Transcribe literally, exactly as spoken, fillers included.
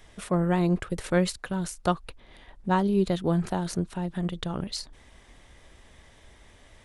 for ranked with first-class stock valued at one thousand five hundred dollars.